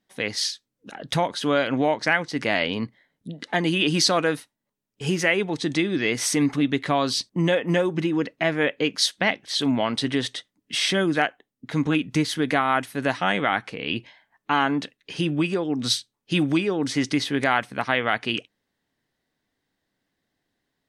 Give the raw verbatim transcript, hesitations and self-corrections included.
office, talks to her and walks out again. And he, he sort of, he's able to do this simply because no, nobody would ever expect someone to just show that complete disregard for the hierarchy. And he wields, he wields his disregard for the hierarchy